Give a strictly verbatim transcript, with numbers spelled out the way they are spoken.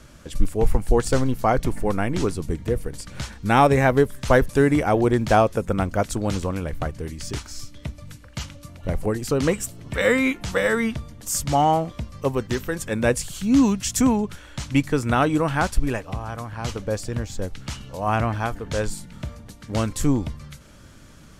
Before, from four seventy-five to four ninety was a big difference. Now they have it five thirty. I wouldn't doubt that the Nankatsu one is only like five thirty-six, five forty. So it makes very, very small of a difference, and that's huge too, because now you don't have to be like, oh, I don't have the best intercept, oh, I don't have the best one two.